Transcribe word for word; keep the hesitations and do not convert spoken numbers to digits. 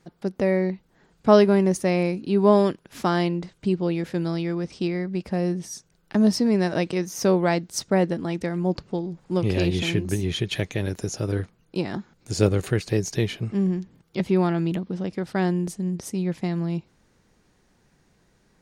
but they're probably going to say you won't find people you're familiar with here, because I'm assuming that like it's so widespread that like there are multiple locations. Yeah, you should but you should check in at this other yeah this other first aid station mm-hmm. if you want to meet up with like your friends and see your family.